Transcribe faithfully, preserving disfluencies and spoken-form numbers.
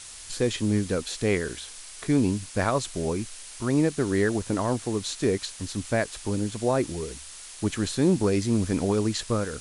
Session moved upstairs, Cooney, the houseboy, bringing up the rear with an armful of sticks and some fat splinters of lightwood, which were soon blazing with an oily sputter.